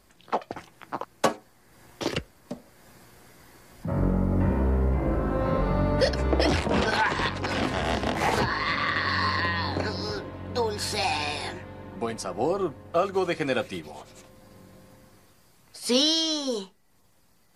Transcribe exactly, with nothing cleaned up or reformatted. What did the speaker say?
Dulce. Buen sabor, algo degenerativo. Sí.